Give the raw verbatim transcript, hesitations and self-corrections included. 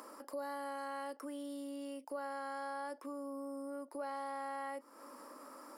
Quack, quack, quee, quack, quack.